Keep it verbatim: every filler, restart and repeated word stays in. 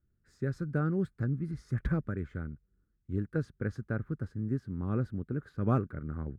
سیاست دان اوس تمہ وز سیٹھاہ پریشان ییٚلہ تس پریسہٕ طرفہٕ تسٕندس مالس متعلق سوال کرنہٕ آو۔